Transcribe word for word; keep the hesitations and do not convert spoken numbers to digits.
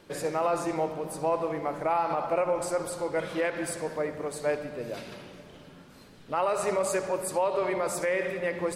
se nalazimo pod svodovima hrama prvog srpskog arhijepiskopa i prosvetitelja. Nalazimo se pod svodovima svetinje koje